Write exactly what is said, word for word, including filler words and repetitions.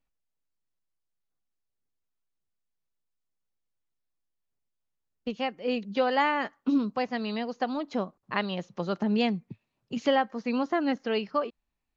Fíjate, eh, yo la, pues a mí me gusta mucho, a mi esposo también. Y se la pusimos a nuestro hijo